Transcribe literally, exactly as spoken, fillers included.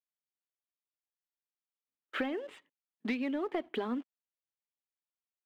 Friends, do you know that plants